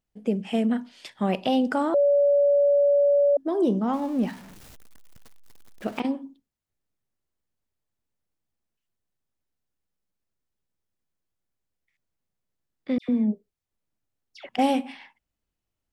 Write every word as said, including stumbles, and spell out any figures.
tìm thêm á. Hồi An có món gì ngon không nhỉ? Đồ ăn. Ừ. Ừ. Ê,